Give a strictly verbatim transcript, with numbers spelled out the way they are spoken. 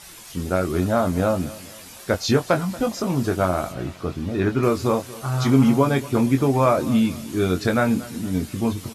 있습니다. 왜냐하면 그러니까 지역 간 형평성 문제가 있거든요. 예를 들어서 아. 지금 이번에 경기도가 이 재난 기본소득